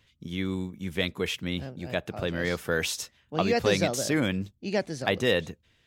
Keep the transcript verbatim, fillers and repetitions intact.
You you vanquished me. Um, you got to play Mario first. Well, I'll be playing it soon. You got the Zelda. I did.